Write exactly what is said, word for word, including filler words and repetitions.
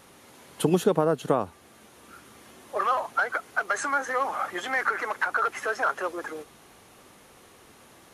종구 씨가 받아주라. 얼마? 아니, 그러니까 말씀하세요. 요즘에 그렇게 막 단가가 비싸진 않더라고요. 들어.